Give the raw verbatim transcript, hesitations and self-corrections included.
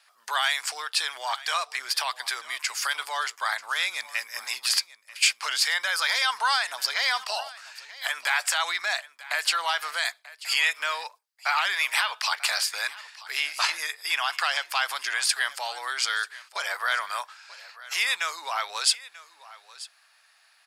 Brian Fullerton walked up. He was talking to a mutual friend of ours, Brian Ring, and, and, and he just put his hand out. He's like, hey, I'm Brian. I was like, hey, I'm Paul. And that's how we met at your live event. He didn't know. I didn't even have a podcast then. But he, he, you know, I probably had five hundred Instagram followers or whatever. I don't know. He didn't know who I was.